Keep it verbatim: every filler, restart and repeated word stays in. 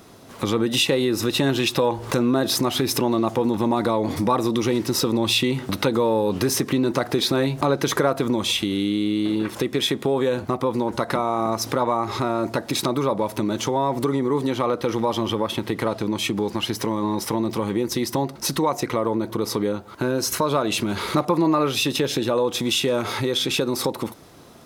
Żeby dzisiaj zwyciężyć, to ten mecz z naszej strony na pewno wymagał bardzo dużej intensywności, do tego dyscypliny taktycznej, ale też kreatywności. I w tej pierwszej połowie na pewno taka sprawa e, taktyczna duża była w tym meczu, a w drugim również, ale też uważam, że właśnie tej kreatywności było z naszej strony, na strony trochę więcej i stąd sytuacje klarowne, które sobie e, stwarzaliśmy. Na pewno należy się cieszyć, ale oczywiście jeszcze siedem schodków